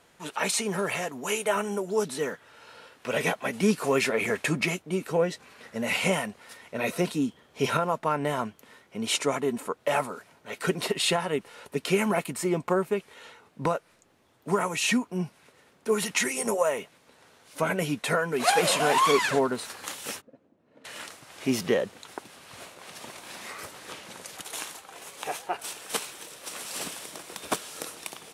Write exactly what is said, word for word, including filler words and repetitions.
I seen her head way down in the woods there. But I got my decoys right here, two Jake decoys and a hen. And I think he, he hung up on them and he strutted in forever. I couldn't get a shot at the camera. I could see him perfect. But where I was shooting, there was a tree in the way. Finally he turned, he's facing right straight toward us. He's dead.